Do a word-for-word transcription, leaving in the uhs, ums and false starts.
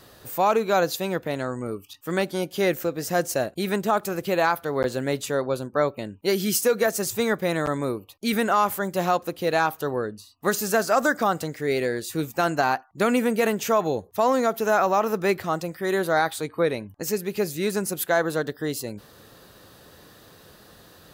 Fadu got his finger painter removed for making a kid flip his headset. He even talked to the kid afterwards and made sure it wasn't broken. Yet he still gets his finger painter removed, even offering to help the kid afterwards. Versus as other content creators who've done that don't even get in trouble. Following up to that, a lot of the big content creators are actually quitting. This is because views and subscribers are decreasing.